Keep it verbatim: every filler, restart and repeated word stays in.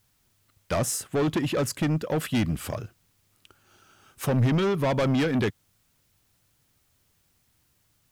Das wollte ich als Kind auf jeden Fall. Vom Himmel war bei mir in der